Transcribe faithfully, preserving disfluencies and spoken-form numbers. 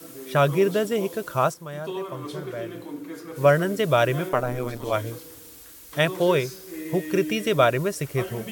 शागिर्द जे हिक ख़ासि मयार ते पहुचण बैदि वर्णनि जे बारे में पढ़ायो वेंदो आहे ऐं पोइ हू कृति जे बारे में सिखे थो।